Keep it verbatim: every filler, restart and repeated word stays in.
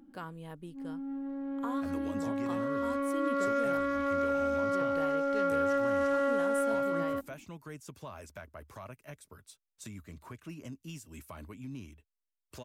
कामयाबी का आखिरी मौका हाथ से निकल गया जब डायरेक्टर ने अपना सर हिलाया। Professional grade supplies backed by product experts, so you can quickly and easily find what you need.